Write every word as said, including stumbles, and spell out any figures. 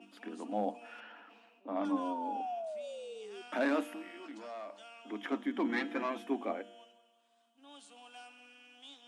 ですけれども、あの開発というよりはどっちかというとメンテナンスとか